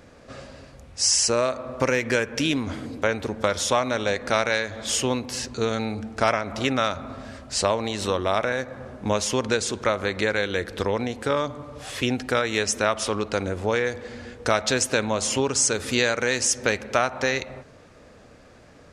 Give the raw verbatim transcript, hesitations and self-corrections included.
să pregătim pentru persoanele care sunt în carantină sau în izolare măsuri de supraveghere electronică, fiindcă este absolută nevoie ca aceste măsuri să fie respectate